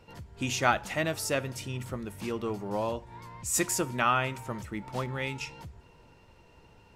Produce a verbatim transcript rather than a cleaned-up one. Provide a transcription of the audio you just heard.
He shot ten of seventeen from the field overall, six of nine from three-point range.